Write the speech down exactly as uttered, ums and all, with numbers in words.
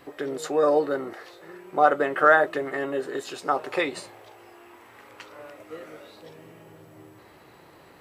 and swelled and might have been cracked, and, and it's just not the case.